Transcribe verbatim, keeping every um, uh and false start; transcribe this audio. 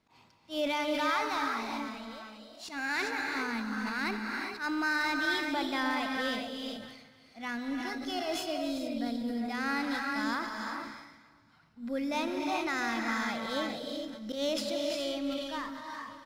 तिरंगा लहराए, शान आन हमारी बढ़ाए, रंग केसरी बलिदान का बुलंद नाराए, देश प्रेम का